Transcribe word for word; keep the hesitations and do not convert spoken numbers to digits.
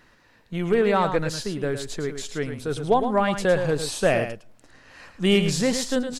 You really are going to see those two extremes. As one writer has said, the existence